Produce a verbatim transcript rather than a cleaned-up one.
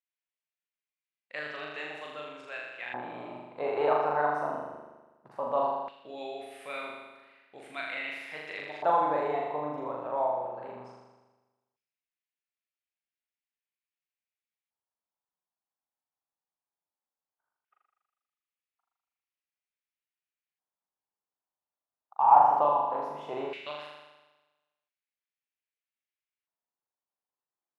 آآ طب أنت إيه المفضل بالنسبة لك؟ يعني إيه إيه أكتر حاجة مثلًا بتفضّلها؟ و وف وفي م يعني في حتّة المحتوى بيبقى إيه يعني كوميدي والّا رعب والّا إيه مثلًا؟ عارفه طبعًا بتاع يوسف الشريف. تحفة.